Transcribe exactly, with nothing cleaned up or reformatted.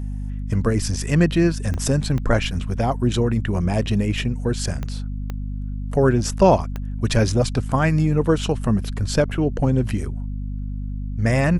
embraces images and sense impressions without resorting to imagination or sense. For it is thought which has thus defined the universal from its conceptual point of view. Man